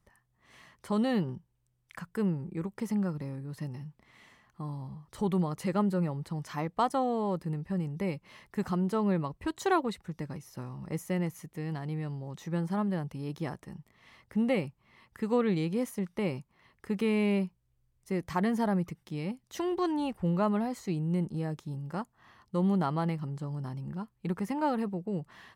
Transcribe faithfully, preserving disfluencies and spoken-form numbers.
저는 가끔 이렇게 생각을 해요, 요새는. 어, 저도 막 제 감정에 엄청 잘 빠져드는 편인데 그 감정을 막 표출하고 싶을 때가 있어요. 에스엔에스든 아니면 뭐 주변 사람들한테 얘기하든. 근데 그거를 얘기했을 때 그게 이제 다른 사람이 듣기에 충분히 공감을 할 수 있는 이야기인가? 너무 나만의 감정은 아닌가? 이렇게 생각을 해보고